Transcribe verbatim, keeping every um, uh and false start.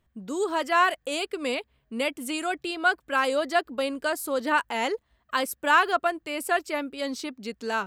दू हजार एक मे नेटजीरो टीमक प्रायोजक बनि कऽ सोझाँ आयल आ स्प्राग अपन तेसर चैंपियनशिप जितलाह।